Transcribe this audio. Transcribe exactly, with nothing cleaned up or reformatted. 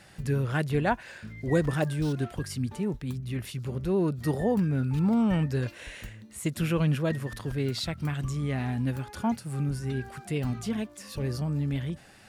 de Radiola, web radio de proximité au pays de Dieulefit-Bourdeaux, Drôme Monde. C'est toujours une joie de vous retrouver chaque mardi à neuf heures trente. Vous nous écoutez en direct sur les ondes numériques